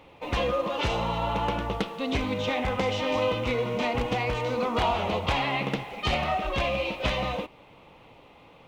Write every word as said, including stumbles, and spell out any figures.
The new generation will give many thanks to the royal bank.